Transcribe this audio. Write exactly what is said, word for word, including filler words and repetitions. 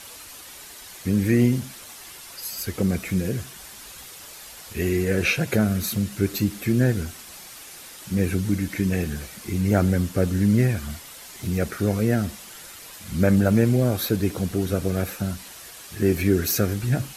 Une vie, c'est comme un tunnel, et à chacun son petit tunnel. Mais au bout du tunnel, il n'y a même pas de lumière, il n'y a plus rien. Même la mémoire se décompose avant la fin. Les vieux le savent bien.